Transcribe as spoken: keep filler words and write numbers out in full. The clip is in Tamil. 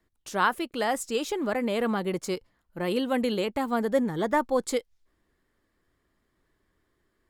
டிராபிக்ல ஸ்டேஷன் வர நேரமாகிடுச்சு. ரயில் வண்டி லேட்டா வந்தது நல்லதா போச்சு.